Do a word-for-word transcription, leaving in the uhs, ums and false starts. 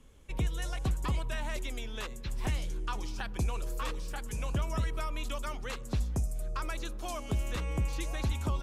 Get lit like I want that head, get me lit. Hey, I was trapping on the fit. I was trapping on. Don't worry about me, dog, I'm rich. I might just pour up a sip. She say she cold.